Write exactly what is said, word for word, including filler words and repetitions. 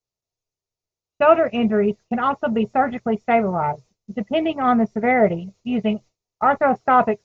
Shoulder injuries can also be surgically stabilized, depending on the severity, using arthroscopic